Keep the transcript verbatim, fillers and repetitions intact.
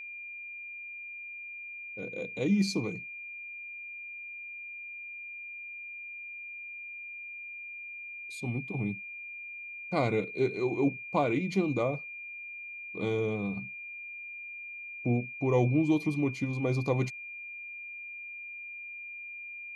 É, é, é isso, velho. Sou muito ruim. Cara, eu, eu eu parei de andar ah, por, por alguns outros motivos, mas eu tava